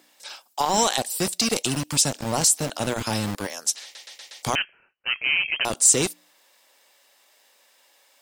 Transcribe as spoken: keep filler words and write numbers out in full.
all at fifty to eighty percent less than other high-end brands. Part out safe